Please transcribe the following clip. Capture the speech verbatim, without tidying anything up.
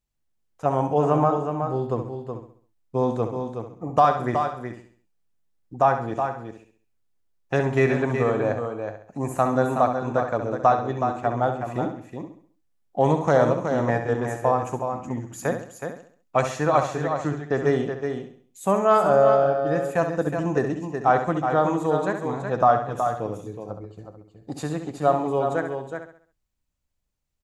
Tamam o zaman o zaman buldum. Buldum. Buldum. Buldum. Dogville. Dogville. Dogville. Dogville. Hem gerilim, Hem böyle. böyle. İnsanların da aklında kalır. Dogville mükemmel bir film. Bir film. Onu koyalım. IMDb'si falan çok falan çok yüksek. yüksek. Aşırı aşırı, aşırı kült de değil. De değil. Sonra, Sonra e, bilet fiyatları bin dedik. dedik. Alkol ikramımız olacak mı? Ya da alkol olabilir tabii ki. Tabii ki. İçecek ikramımız olacak. olacak.